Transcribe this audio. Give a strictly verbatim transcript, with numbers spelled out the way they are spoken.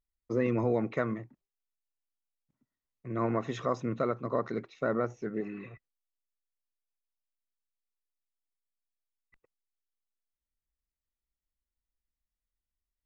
زي ما هو مكمل إن هو مفيش خصم ثلاث نقاط الاكتفاء بس بال